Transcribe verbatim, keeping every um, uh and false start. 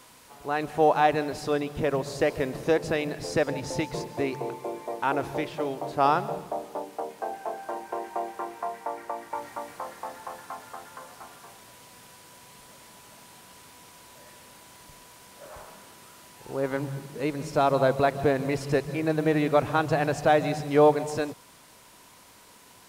Lane four, Aidan Salini Kettle second, thirteen seventy-six, the unofficial time. Even, even start, although Blackburn missed it. In in the middle, you've got Hunter Anastasius and Jorgensen.